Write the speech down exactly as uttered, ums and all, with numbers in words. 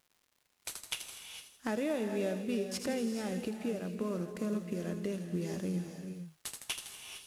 Aryo i wi abic ka ingayo ki pyera aboro kelo pyeradek wiye aryo.